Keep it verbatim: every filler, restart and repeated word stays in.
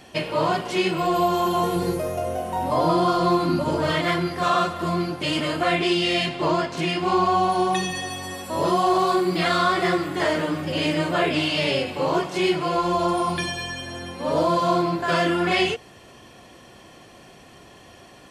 போற்றிவோம். ஓம் புவனம் காக்கும் திருவடியே போற்றிவோம். ஓம் ஞானம் தரும் திருவடியே போற்றிவோம். ஓம் கருணை